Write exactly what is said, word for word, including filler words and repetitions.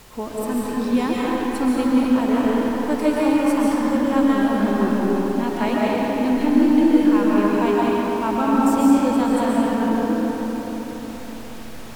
सानथांखिया समलेखनाय आरो फोथायजायै सानथौफोर लाबोनो हमो, नाथाय नोंथांनि नोजोरहा बेवहाय माबा मोनसे गोजाम जानो हागौ।